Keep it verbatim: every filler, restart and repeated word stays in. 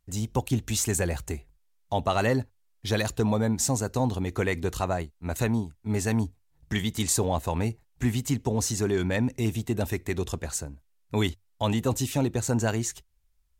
dit pour qu'ils puissent les alerter. En parallèle, j'alerte moi-même sans attendre mes collègues de travail, ma famille, mes amis. Plus vite ils seront informés, plus vite ils pourront s'isoler eux-mêmes et éviter d'infecter d'autres personnes. Oui, en identifiant les personnes à risque,